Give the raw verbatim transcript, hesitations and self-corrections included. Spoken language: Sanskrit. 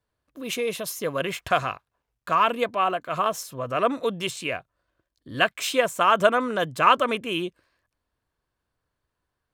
विशेषस्य वरिष्ठः कार्यपालकः स्वदलम् उद्दिश्य "लक्ष्यसाधनं न जातम्" इति